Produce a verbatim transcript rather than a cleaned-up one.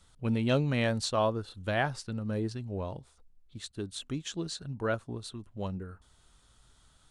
When the young man saw this vast and amazing wealth, he stood speechless and breathless with wonder.